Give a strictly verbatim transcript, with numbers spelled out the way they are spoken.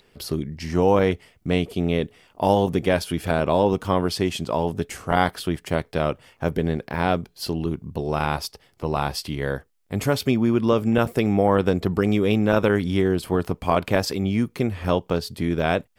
Absolute joy making it. All of the guests we've had, all of the conversations, all of the tracks we've checked out have been an absolute blast the last year. And trust me, we would love nothing more than to bring you another year's worth of podcasts, and you can help us do that